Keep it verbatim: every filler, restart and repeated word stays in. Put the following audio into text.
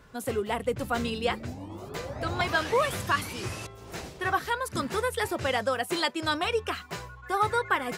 ¿No celular de tu familia? Con MyBamboo es fácil. Trabajamos con todas las operadoras en Latinoamérica. Todo para